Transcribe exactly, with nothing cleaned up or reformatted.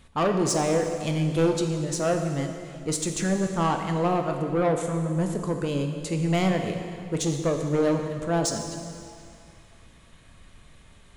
Our desire in engaging in this argument is to turn the thought and love of the world from a mythical being to humanity, which is both real and present.